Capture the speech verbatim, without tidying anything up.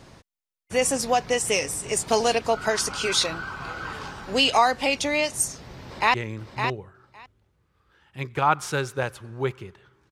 This is what this is. It's political persecution. We are patriots. Gain more. And God says that's wicked.